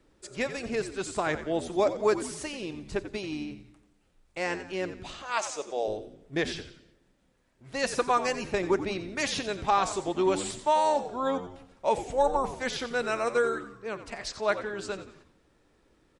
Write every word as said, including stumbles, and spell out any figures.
giving his disciples what would seem to be an impossible mission. This, among anything, would be mission impossible to a small group of former fishermen and other, you know, tax collectors and